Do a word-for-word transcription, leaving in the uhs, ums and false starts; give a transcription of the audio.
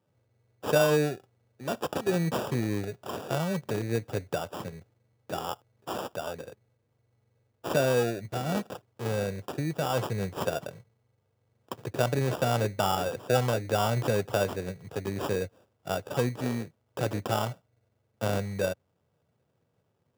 So let's get into how the production got started. So back in two thousand seven, the company was founded by former Gonzo president and producer uh, Koji Kazuta, and uh,